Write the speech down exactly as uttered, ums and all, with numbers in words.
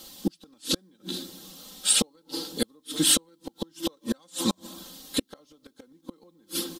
уште на седмиот совет, Европски совет, по кој што јасно ќе кажа дека никој од нив